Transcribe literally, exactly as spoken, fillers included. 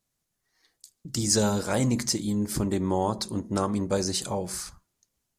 Dieser reinigte ihn von dem Mord und nahm ihn bei sich auf.